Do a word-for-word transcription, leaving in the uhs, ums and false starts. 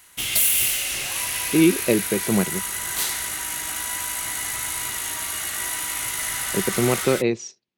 Y el peso muerto. El peso muerto es